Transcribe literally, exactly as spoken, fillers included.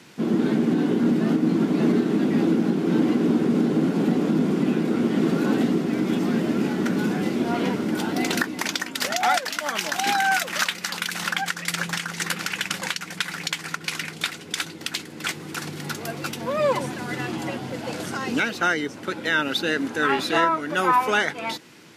And that's how you put down a seven thirty-seven with no flaps.